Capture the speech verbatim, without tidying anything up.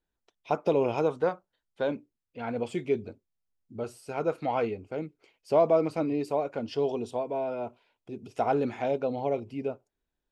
حتى لو الهدف ده فاهم يعني بسيط جدا، بس هدف معين فاهم. سواء بقى مثلا ايه، سواء كان شغل، سواء بقى بتتعلم حاجه، مهاره جديده.